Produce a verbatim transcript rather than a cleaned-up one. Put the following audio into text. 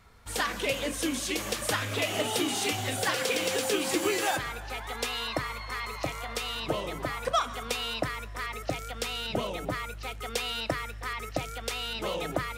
Sake and sushi, sake and sushi, and sake and sushi. We the party check 'em in, party party check 'em in. We the party check 'em in, party party check 'em in. We the party check 'em in, party party check 'em in. We the party